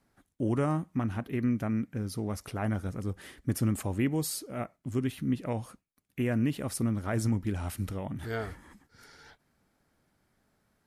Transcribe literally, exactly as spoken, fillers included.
Oder man hat eben dann äh, so was Kleineres. Also mit so einem V W-Bus äh, würde ich mich auch eher nicht auf so einen Reisemobilhafen trauen. Ja.